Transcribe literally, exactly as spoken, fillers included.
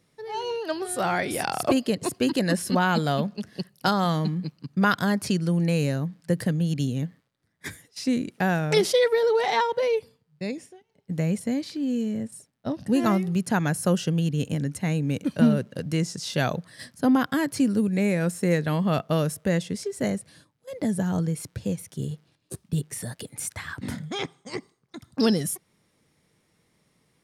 I'm sorry, y'all. Speaking speaking of swallow, um, my auntie Lunell, the comedian, she uh, is she really with L B? They say they say she is. Okay. We're gonna be talking about social media entertainment uh this show. So my auntie Lunell said on her uh special, she says, "When does all this pesky dick sucking stop?" When it's